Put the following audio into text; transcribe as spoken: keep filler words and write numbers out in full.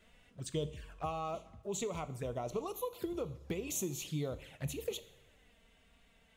That's good. Uh, we'll see what happens there, guys. But let's look through the bases here and see if there's